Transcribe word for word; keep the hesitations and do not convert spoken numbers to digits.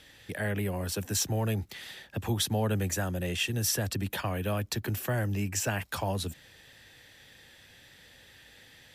The early hours of this morning, a post-mortem examination is set to be carried out to confirm the exact cause of